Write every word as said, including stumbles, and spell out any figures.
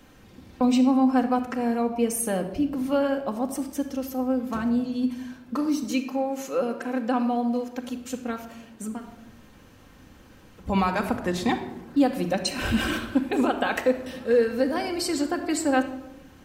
Tą zimową herbatkę robię z pigwy, owoców cytrusowych, wanilii, goździków, kardamonów, takich przypraw z... Pomaga faktycznie? Jak widać. Chyba tak. Wydaje mi się, że tak pierwszy raz